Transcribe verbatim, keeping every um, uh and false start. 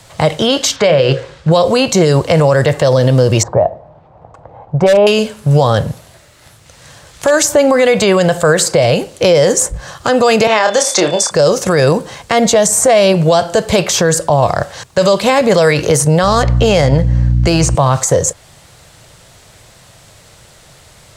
at each day what we do in order to fill in a movie script. Day one. First thing we're going to do in the first day is I'm going to have the students go through and just say what the pictures are. The vocabulary is not in these boxes.